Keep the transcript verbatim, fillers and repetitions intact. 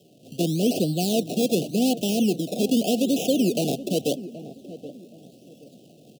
The nationwide cover is now on with the taking over the city of Cover.